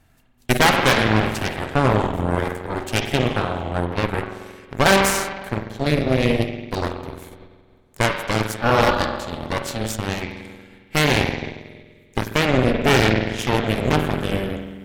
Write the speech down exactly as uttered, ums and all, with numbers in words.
You thought that you would take her home or, or take him home or whatever. That's completely elective. That, that's all up to you. That's you saying, hey, the thing you did showed me enough of you.